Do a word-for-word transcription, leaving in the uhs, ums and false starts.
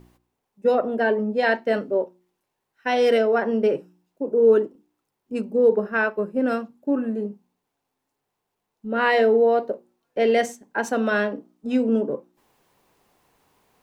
joɗngal ngi'aten ɗo hayre wande kuɗoli ɗiggobo hako hina kulli mayo woto e les asaman ƴiwnuɗo.